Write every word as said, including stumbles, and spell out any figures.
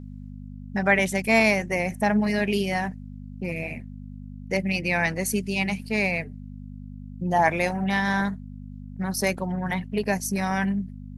Me parece que debe estar muy dolida, que definitivamente sí tienes que darle una, no sé, como una explicación